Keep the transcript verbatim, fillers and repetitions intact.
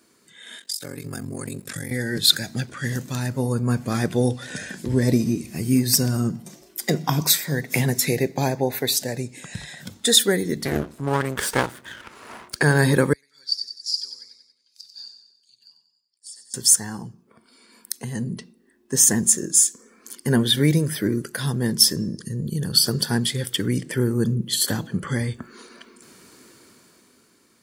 Starting my morning prayers, got my prayer Bible and my Bible ready. I use uh, an Oxford annotated Bible for study. Just ready to do morning stuff. And I had already posted a story about, you know, sense of sound and the senses. And I was reading through the comments and, and, you know, sometimes you have to read through and stop and pray.